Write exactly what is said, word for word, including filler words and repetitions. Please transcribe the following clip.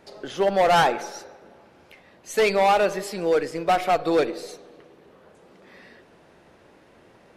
João Moraes. Senhoras e senhores embaixadores,